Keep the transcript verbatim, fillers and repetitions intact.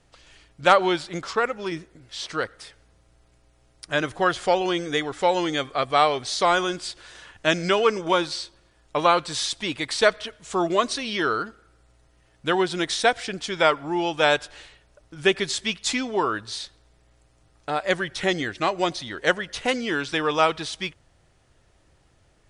that was incredibly strict. And of course, following they were following a, a vow of silence, and no one was allowed to speak, except for once a year. There was an exception to that rule that they could speak two words uh, every ten years, not once a year. Every ten years they were allowed to speak.